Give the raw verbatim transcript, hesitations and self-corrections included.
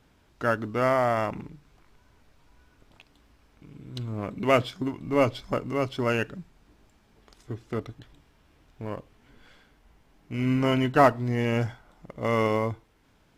когда два, два, два человека все-таки, вот. Но никак не э,